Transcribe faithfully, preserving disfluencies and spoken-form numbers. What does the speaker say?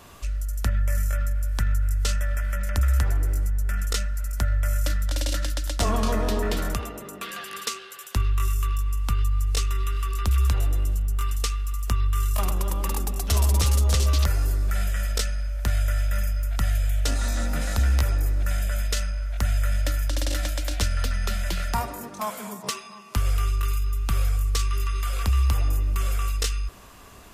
Talking about